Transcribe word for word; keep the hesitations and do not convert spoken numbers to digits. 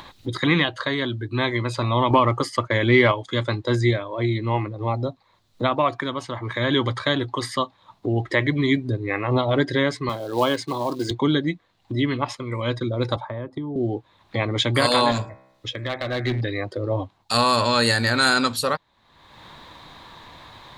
بتخليني اتخيل بدماغي مثلا لو انا بقرا قصه خياليه او فيها فانتازيا او اي نوع من انواع ده. لا، بقعد كده بسرح بخيالي وبتخيل القصه، وبتعجبني جدا. يعني انا قريت روايه اسمها روايه اسمها ارض زيكولا. دي دي من احسن الروايات اللي قريتها في حياتي، ويعني بشجعك عليها، اه بشجعك عليها جدا يعني تقراها. اه اه يعني انا انا بصراحه